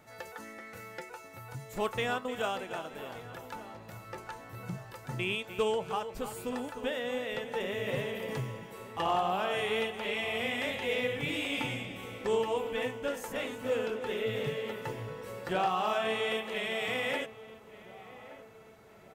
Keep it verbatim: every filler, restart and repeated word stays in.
छोटियां नूं याद करदे आ नी दो हाथ सूबे दे आए ने भी गोबिंद सिंह दे जाए ने